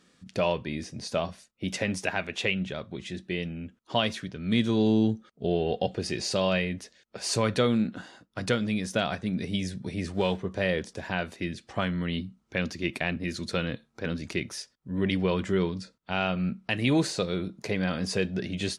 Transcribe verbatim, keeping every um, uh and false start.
derbies and stuff, he tends to have a change-up which has been high through the middle or opposite side. So I don't I don't think it's that. I think that he's he's well prepared to have his primary penalty kick and his alternate penalty kicks really well drilled. Um, and he also came out and said that he just